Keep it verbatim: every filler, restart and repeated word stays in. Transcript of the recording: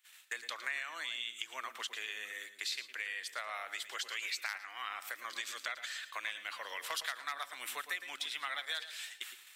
del torneo y, y bueno, pues que, que siempre estaba dispuesto y está, ¿no?, a hacernos disfrutar con el mejor golf. Óscar, un abrazo muy fuerte, muchísimas gracias.